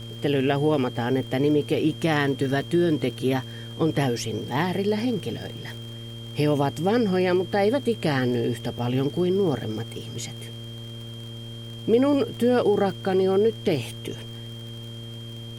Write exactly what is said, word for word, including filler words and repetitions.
Käsittelyllä huomataan, että nimike ikääntyvä työntekijä on täysin väärillä henkilöillä. He ovat vanhoja, mutta eivät ikäänny yhtä paljon kuin nuoremmat ihmiset. Minun työurakkani on nyt tehty.